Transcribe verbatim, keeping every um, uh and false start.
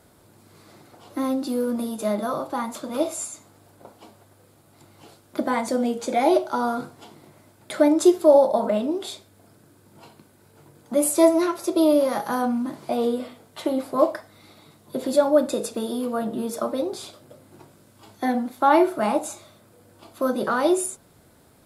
And you'll need a lot of bands for this. The bands you'll need today are twenty-four orange. This doesn't have to be um, a tree frog. If you don't want it to be, you won't use orange. Um, five red for the eyes.